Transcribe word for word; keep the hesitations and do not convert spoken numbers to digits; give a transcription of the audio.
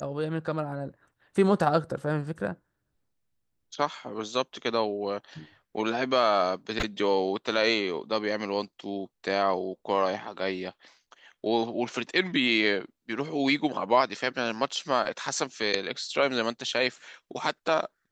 او بيعمل كاميرا على ال- في متعه اكتر، فاهم الفكره؟ صح بالظبط كده و... واللعيبة بتدي، وتلاقي ده بيعمل وان تو بتاع والكورة رايحة جاية، و- والفريقين بي... بيروحوا ويجوا مع بعض، فاهم يعني الماتش ما اتحسن في الاكسترا تايم زي ما انت شايف. وحتى